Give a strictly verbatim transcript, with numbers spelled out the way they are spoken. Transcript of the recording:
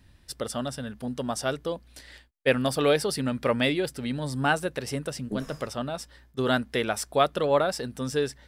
personas en el punto más alto. Pero no solo eso, sino en promedio estuvimos más de trescientas cincuenta personas durante las cuatro horas. Entonces